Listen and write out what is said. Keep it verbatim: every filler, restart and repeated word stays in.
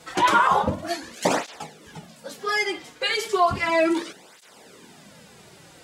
Ow! Let's play the baseball game.